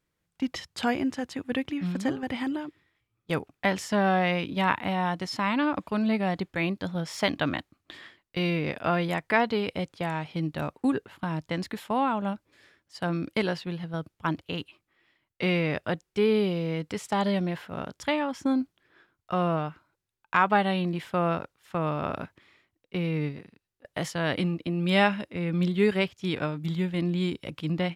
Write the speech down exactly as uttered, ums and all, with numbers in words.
dit tøjinitiativ. Vil du ikke lige mm. fortælle, hvad det handler om? Jo, altså jeg er designer og grundlægger af det brand, der hedder Sandermand. Øh, og jeg gør det, at jeg henter uld fra danske fåreavlere, som ellers ville have været brændt af. Øh, og det, det startede jeg med for tre år siden, og arbejder egentlig for, for øh, altså en, en mere øh, miljørigtig og miljøvenlig agenda